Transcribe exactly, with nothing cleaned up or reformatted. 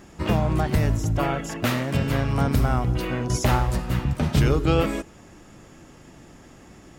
Oh, my head starts spinning and my mouth turns sour. Sugar.